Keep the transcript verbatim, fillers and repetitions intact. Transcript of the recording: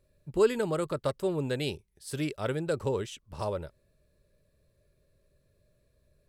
పోలిన మరొక తత్త్వం ఉందని శ్రీ అరవింద ఘోష్ భావన.